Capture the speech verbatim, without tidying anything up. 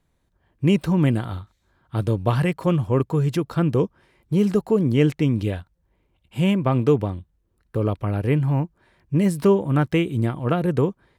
ᱱᱤᱛᱦᱚᱸ ᱢᱮᱱᱟᱜᱼᱟ ᱾ ᱟᱫᱚ ᱵᱟᱦᱨᱮ ᱠᱷᱚᱱ ᱦᱚᱲᱠᱚ ᱦᱤᱡᱩᱜ ᱠᱷᱟᱱ ᱫᱚ ᱧᱮᱞ ᱫᱚᱠᱚ ᱧᱮᱞ ᱛᱤᱧ ᱜᱮᱭᱟ ᱾ ᱦᱮᱸ ᱵᱟᱝ ᱫᱚ ᱵᱟᱝ, ᱴᱚᱞᱟ ᱯᱟᱲᱟ ᱨᱮᱱ ᱦᱚᱸ ᱾ ᱱᱮᱥ ᱫᱚ ᱚᱱᱟᱛᱮ ᱤᱧᱟᱹᱜ ᱚᱲᱟᱜ ᱨᱮᱫᱚ